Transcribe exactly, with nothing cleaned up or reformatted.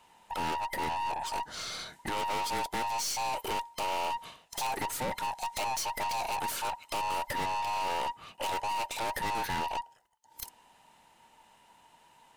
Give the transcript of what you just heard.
Yo no sé si está cari foto penso che mi fatta una che